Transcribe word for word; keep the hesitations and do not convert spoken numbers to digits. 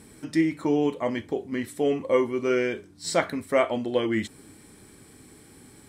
the D chord and me put my thumb over the second fret on the low E.